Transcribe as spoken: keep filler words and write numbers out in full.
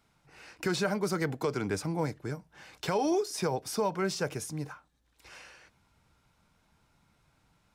교실 한 구석에 묶어두는데 성공했고요. 겨우 수업, 수업을 시작했습니다.